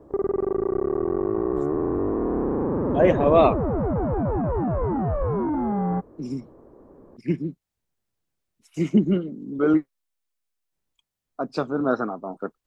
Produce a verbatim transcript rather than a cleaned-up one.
भाई हवा। बिल्कुल। अच्छा फिर मैं सुनाता हूँ फिर।